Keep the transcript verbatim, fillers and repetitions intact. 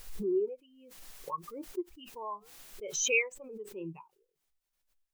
communities or groups of people that share some of the same values.